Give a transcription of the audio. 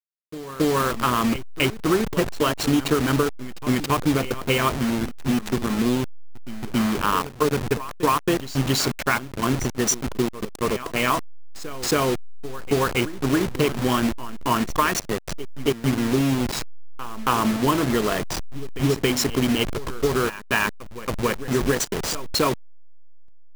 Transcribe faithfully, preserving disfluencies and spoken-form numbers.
for um, a three-tip selection, you need to remember when you're talking about the payout, you need to remove the uh, for the, the profit. You just subtract one because this includes the total payout. So for a three-pick one on PrizePicks, if you lose um, one of your legs, you would basically make a quarter back of what your risk is. So